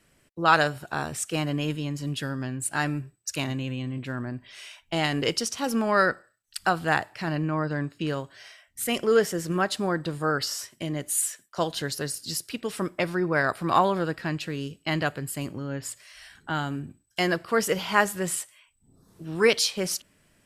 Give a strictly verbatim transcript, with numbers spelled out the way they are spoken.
a lot of uh, Scandinavians and Germans. I'm Scandinavian and German, and it just has more of that kind of northern feel. Saint Louis is much more diverse in its cultures. There's just people from everywhere, from all over the country, end up in Saint Louis. Um, and of course, it has this rich history